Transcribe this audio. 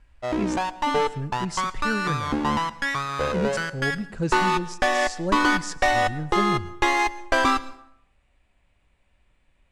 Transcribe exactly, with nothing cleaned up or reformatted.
is infinitely superior now. And it's all because he was slightly superior then.